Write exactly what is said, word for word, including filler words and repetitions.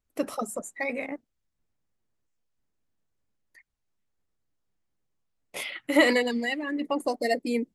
تتخصص حاجة يعني. انا لما يبقى عندي خمسة وثلاثين